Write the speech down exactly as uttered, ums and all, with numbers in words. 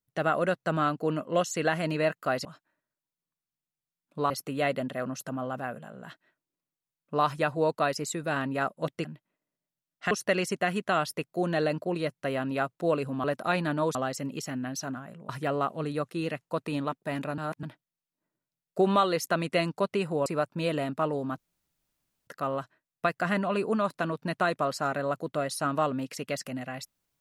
Tämä odottamaan, kun Lossi läheni verkkaisua. Laesti jäiden reunustamalla väylällä. Lahja huokaisi syvään ja otti. Hän kusteli sitä hitaasti kuunnellen kuljettajan ja puolihumalet aina nousalaisen isännän sanailua. Lahjalla oli jo kiire kotiin Lappeenrannan. Kummallista, miten kotihuosivat mieleen paluumatkalla, vaikka hän oli unohtanut ne Taipalsaarella kutoessaan valmiiksi keskeneräistä.